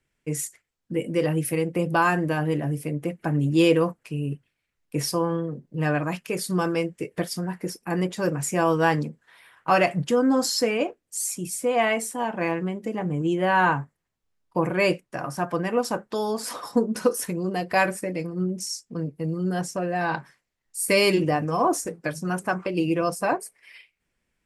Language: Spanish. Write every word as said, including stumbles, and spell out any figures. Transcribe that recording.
de, de las diferentes bandas, de los diferentes pandilleros que, que son, la verdad es que sumamente, personas que han hecho demasiado daño. Ahora, yo no sé si sea esa realmente la medida correcta, o sea, ponerlos a todos juntos en una cárcel, en un, s- un- en una sola celda, ¿no? Se- Personas tan peligrosas.